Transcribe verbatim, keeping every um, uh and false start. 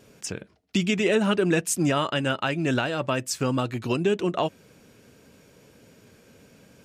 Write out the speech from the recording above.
Die G D L hat im letzten Jahr eine eigene Leiharbeitsfirma gegründet und auch